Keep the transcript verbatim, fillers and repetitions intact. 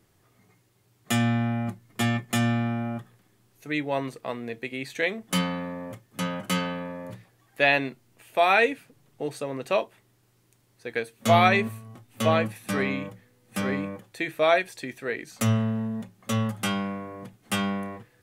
Three ones on the big E string. Then five, also on the top. So it goes five, five, three, three, two fives, two threes.